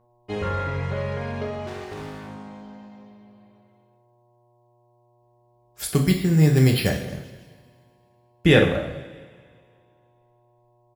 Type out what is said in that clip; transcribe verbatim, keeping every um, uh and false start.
Вступительные замечания. Первое.